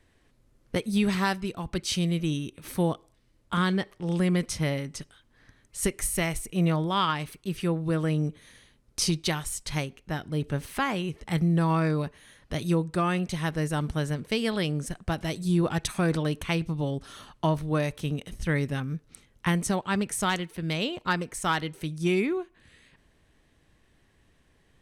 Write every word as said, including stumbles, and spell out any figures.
that you have the opportunity for unlimited success in your life if you're willing to just take that leap of faith and know that you're going to have those unpleasant feelings, but that you are totally capable of working through them. And so I'm excited for me. I'm excited for you.